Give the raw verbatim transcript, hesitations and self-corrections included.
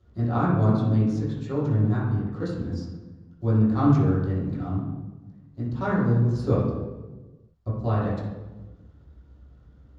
And I once made six children happy at Christmas, when the conjurer didn't come, entirely with soot. Applied ex-